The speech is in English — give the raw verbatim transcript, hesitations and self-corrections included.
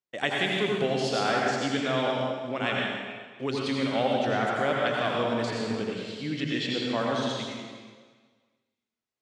I think for both sides, even though when I was doing all the draft prep, I thought Will Anderson would have been a huge addition to the Cardinals just because